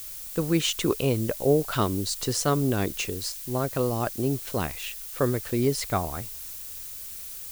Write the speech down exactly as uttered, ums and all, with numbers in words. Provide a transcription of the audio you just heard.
The wish to end all comes to some natures like a lightning flash from a clear sky.